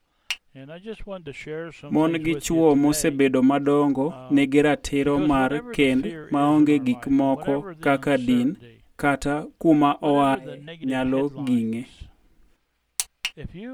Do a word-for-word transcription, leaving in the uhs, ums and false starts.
Mon gi chwo mosebedo madongo nigi ratiro mar kend maonge gik moko kaka din kata kuma oaye nyalo ging'e.